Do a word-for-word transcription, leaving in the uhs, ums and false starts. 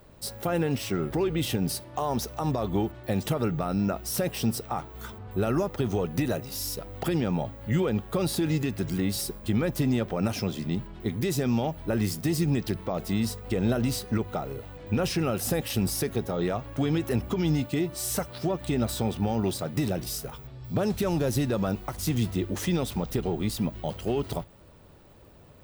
Financial Prohibitions, Arms Embargo and Travel Ban Sanctions Act. La loi prévoit dès la liste. Premièrement, U N Consolidated List qui est maintenue par les Nations Unies et deuxièmement, la liste Designated Parties qui est la liste locale. National Sanctions Secretariat pour émettre un communiqué chaque fois qu'il y a un changement dès la liste. Ban qui est engagé dans une activité ou financement terrorisme, entre autres,